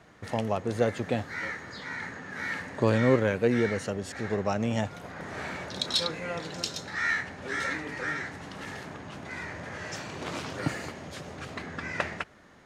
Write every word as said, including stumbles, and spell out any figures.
Form वापस जा चुके हैं, कोहिनूर रह गई है बस, अब इसकी कुर्बानी है।